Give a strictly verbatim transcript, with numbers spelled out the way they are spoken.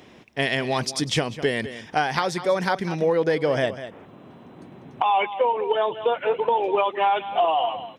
and, and wants to jump in. Uh, how's it going? Happy Memorial Day. Go ahead. Uh, it's going well. It's going well, guys. Uh,